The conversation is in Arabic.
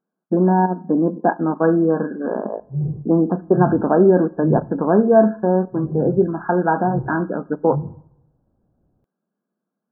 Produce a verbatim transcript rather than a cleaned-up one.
هنا بنبدأ نغير، يعني تفكيرنا بيتغير والطريقة بتتغير، فكنت اجي المرحلة اللي بعدها يبقى عندي اصدقاء.